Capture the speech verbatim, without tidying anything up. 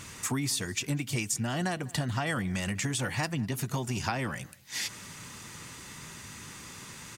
Research indicates nine out of ten hiring managers are having difficulty hiring.